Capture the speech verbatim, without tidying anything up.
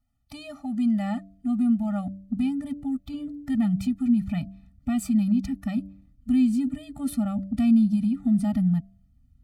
T हबिनला नभेम्बराव bank रिपर्टिं गोनांथिफोरनिफ्राय बासिनायनि थाखाय ब्रैजिब्रै गसराव दायनिगिरि हमजादोंमोन।